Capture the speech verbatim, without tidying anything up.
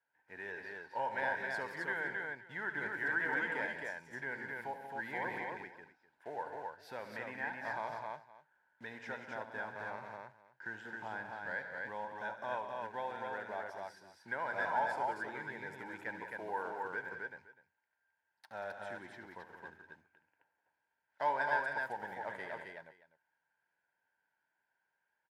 It is. It is. Oh, man. Oh, man. So if you're, so doing, you're doing, you were doing you're three doing weekends, weekends, you're doing, you're doing four, four reunion weekends. Four. Four. So, so mini nats. Uh-huh. Mini truck meltdown. Uh-huh. Cruise to the Pines. Right, right. Roll, roll, oh, oh, the Rolling the Red Rocks. No, and then uh, also the reunion is the weekend before Forbidden. Forbidden. Uh, two uh, weeks two before Forbidden. Oh, and that's before Mini. Okay, okay, yeah, no.